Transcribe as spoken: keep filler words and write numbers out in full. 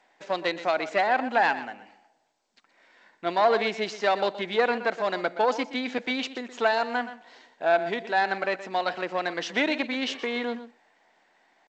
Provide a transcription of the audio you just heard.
von den Pharisäern lernen. Normalerweise ist es ja motivierender, von einem positiven Beispiel zu lernen. Ähm, heute lernen wir jetzt mal ein bisschen von einem schwierigen Beispiel.